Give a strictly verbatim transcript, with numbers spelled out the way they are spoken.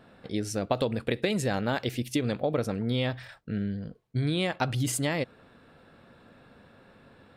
из подобных претензий, она эффективным образом не, не объясняет